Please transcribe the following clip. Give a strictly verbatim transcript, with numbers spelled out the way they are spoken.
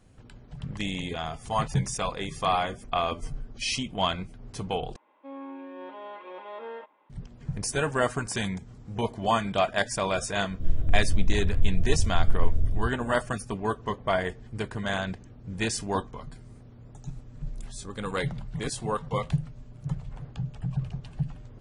the uh, font in cell A five of sheet one to bold. Instead of referencing book one dot X L S M as we did in this macro, we're going to reference the workbook by the command this workbook. So we're going to write this workbook